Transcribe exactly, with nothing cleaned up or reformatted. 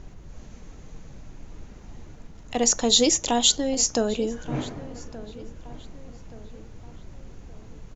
расскажи страшную историю